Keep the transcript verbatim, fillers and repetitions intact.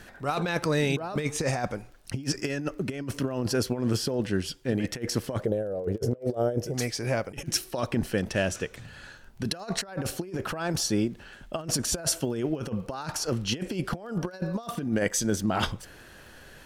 Rob McElhenney Rob, makes it happen. He's in Game of Thrones as one of the soldiers, and he takes a fucking arrow. He has no lines. He makes it happen. It's fucking fantastic. The dog tried to flee the crime scene unsuccessfully with a box of Jiffy cornbread muffin mix in his mouth.